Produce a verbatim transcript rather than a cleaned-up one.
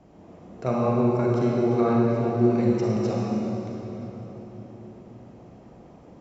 Tamago Kake Gohan, Fugu and Cham Cham